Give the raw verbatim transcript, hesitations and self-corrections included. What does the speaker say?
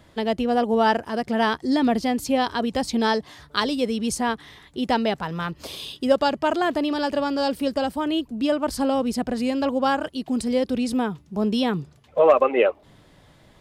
Negativa del govern a declarar l'emergència habitacional a l'illa d'Eivissa i també a Palma. I de per parlar tenim a l'altra banda del fil telefònic Biel Barceló, vicepresident del govern i conseller de Turisme. Bon dia. Hola, bon dia.